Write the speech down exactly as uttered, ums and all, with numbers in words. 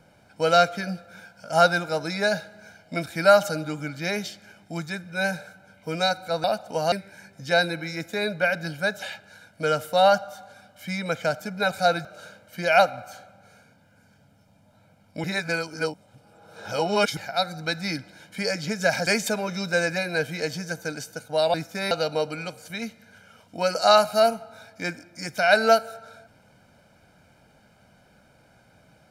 ولكن هذه القضية من خلال صندوق الجيش وجدنا هناك قضايا وهذه جانبيتين بعد الفتح ملفات في مكاتبنا الخارجية في عقد لو هو عقد بديل في أجهزة ليس موجودة لدينا في أجهزة الاستخبارات، هذا ما بلغت فيه. والآخر يتعلق